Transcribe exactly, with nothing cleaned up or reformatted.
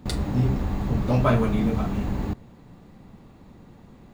นี่ผมต้องไปวันนี้เลยป่ะพี่